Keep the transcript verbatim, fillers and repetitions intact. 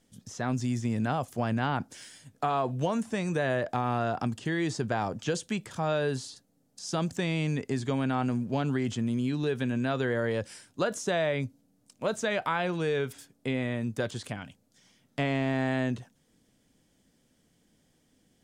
Sounds easy enough. Why not? Uh, one thing that uh, I'm curious about, just because something is going on in one region and you live in another area, let's say, let's say I live in Dutchess County and